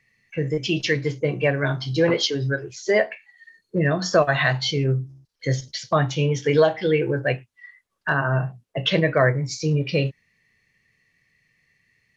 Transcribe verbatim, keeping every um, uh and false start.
because the teacher just didn't get around to doing it. She was really sick, you know, so I had to just spontaneously, luckily it was like uh, a kindergarten, senior K.